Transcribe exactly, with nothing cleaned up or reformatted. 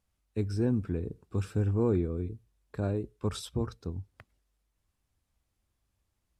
Ekzemple por fervojoj kaj por sporto.